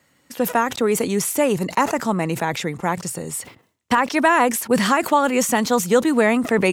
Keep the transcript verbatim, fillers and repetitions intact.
with factories that use safe and ethical manufacturing practices. Pack your bags with high-quality essentials you'll be wearing for vacation.